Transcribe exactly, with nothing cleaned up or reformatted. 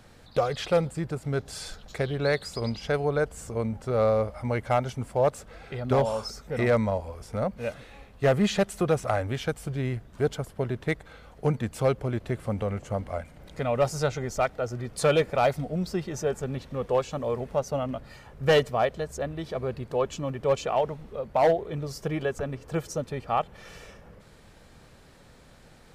Deutschland sieht es mit Cadillacs und Chevrolets und äh, amerikanischen Fords eher doch mau aus, genau. eher mau aus. Ne? Ja. ja, wie schätzt du das ein? Wie schätzt du die Wirtschaftspolitik und die Zollpolitik von Donald Trump ein? Genau, du hast es ja schon gesagt, also die Zölle greifen um sich, ist ja jetzt nicht nur Deutschland, Europa, sondern weltweit letztendlich, aber die Deutschen und die deutsche Autobauindustrie letztendlich trifft es natürlich hart.